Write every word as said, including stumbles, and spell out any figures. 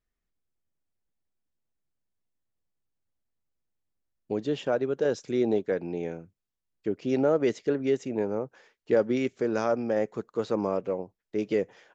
मुझे शादी पता है इसलिए नहीं करनी है, क्योंकि ना बेसिकली ये सीन है ना कि अभी फिलहाल मैं खुद को संभाल रहा हूँ, ठीक है।